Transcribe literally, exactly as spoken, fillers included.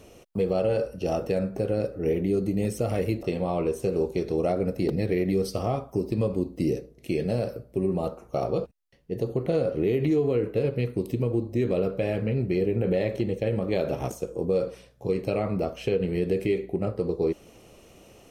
මෙවර ජාත්‍යන්තර රේඩියෝ දිනය සහ එහි තේමාව ලෙස ලෝකයේ තෝරාගෙන තියෙන්නේ රේඩියෝ සහ කෘත්‍රිම බුද්ධිය කියන පුළුල් මාතෘකාව. එතකොට රේඩියෝ වලට මේ කෘත්‍රිම බුද්ධිය බලපෑමෙන් බේරෙන්න බෑ කියන එකයි මගේ අදහස. ඔබ කොයිතරම් දක්ෂ නිවේදකයෙක් වුණත්, ඔබ කොයි